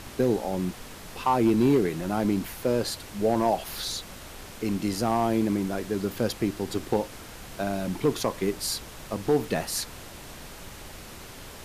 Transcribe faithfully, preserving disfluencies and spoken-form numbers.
built on pioneering, and I mean first one-offs in design. I mean, like they're the first people to put um, plug sockets above desks